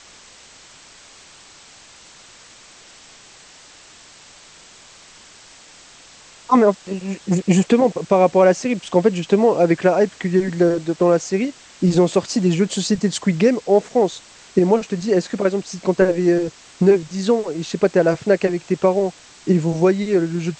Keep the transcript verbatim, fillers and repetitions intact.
Non, mais en fait, ju- justement, p- par rapport à la série, parce qu'en fait, justement, avec la hype qu'il y a eu de la- de- dans la série, ils ont sorti des jeux de société de Squid Game en France. Et moi, je te dis, est-ce que par exemple, si quand tu avais neuf dix ans, et je sais pas, tu es à la Fnac avec tes parents, et vous voyez euh, le jeu de